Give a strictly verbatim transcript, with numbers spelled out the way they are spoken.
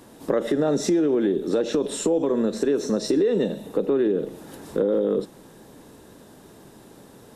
профинансировали за счет собранных средств населения, которые... Э,